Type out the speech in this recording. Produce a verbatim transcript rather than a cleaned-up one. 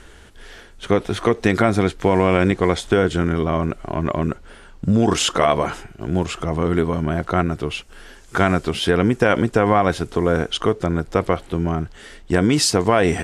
Skottien kansallispuolueella ja Nicola Sturgeonilla on, on, on murskaava, murskaava ylivoima ja kannatus, kannatus siellä. Mitä, mitä vaaleissa tulee Skotlanille tapahtumaan ja missä vaihe,